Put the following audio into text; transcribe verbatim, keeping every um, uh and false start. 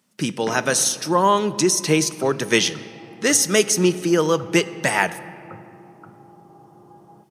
People have a strong distaste for division. This makes me feel a bit bad.